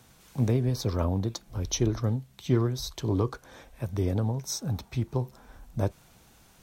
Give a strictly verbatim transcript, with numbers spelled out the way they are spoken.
They were surrounded by children curious to look at the animals and people that